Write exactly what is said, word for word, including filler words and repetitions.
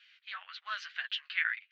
He always was a fetch and carry.